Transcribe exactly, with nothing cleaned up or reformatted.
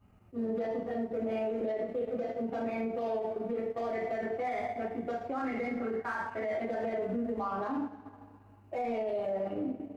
quindi assistente mail, richiesta di appuntamento col direttore, perché la situazione dentro il carcere è davvero disumana. E